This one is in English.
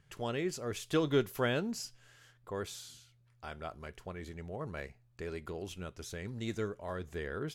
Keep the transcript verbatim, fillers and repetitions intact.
twenties are still good friends. Of course, I'm not in my twenties anymore, and my daily goals are not the same. Neither are theirs.